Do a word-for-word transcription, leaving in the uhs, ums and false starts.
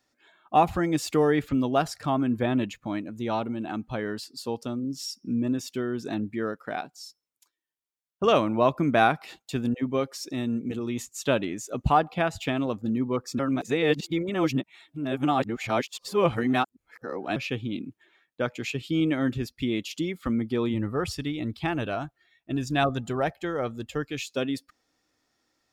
offering a story from the less common vantage point of the Ottoman Empire's sultans, ministers, and bureaucrats. Hello, and welcome back to the New Books in Middle East Studies, a podcast channel of the New Books in Shaheen. Doctor Shaheen earned his P H D from McGill University in Canada and is now the director of the Turkish Studies